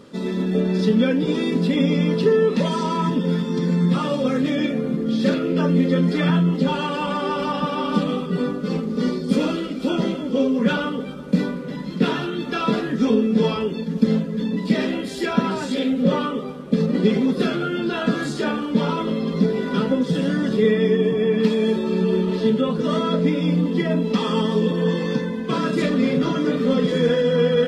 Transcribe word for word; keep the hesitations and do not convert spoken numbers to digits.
心愿一起去狂，好儿女生当一阵疆场，寸土不让，胆胆如光，天下兴亡，你我怎能相忘？大同世界，心若和平肩膀，八千里路云和月。